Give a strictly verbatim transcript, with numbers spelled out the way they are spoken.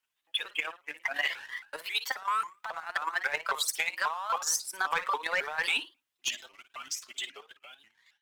Dziurdzieł, witam pana Grajkowskiego z Nowej Umiłej Wali. Dzień dobry państwu, dzień dobry pani.